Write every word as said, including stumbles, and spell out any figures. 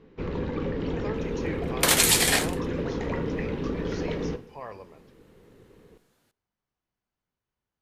thirty-two Irish Belgians retain two seats in Parliament.